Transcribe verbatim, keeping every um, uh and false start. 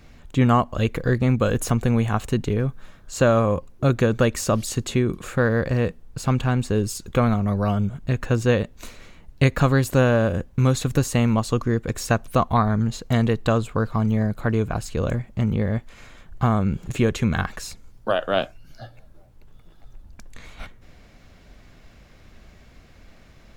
do not like erging, but it's something we have to do. So a good like substitute for it sometimes is going on a run, because it it covers the most of the same muscle group except the arms, and it does work on your cardiovascular and your um, V O two max. Right, right.